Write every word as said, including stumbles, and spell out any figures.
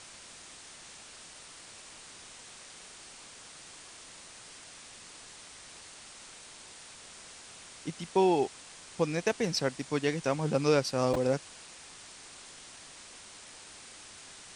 Y tipo, ponete a pensar, tipo, ya que estamos hablando de asado, ¿verdad?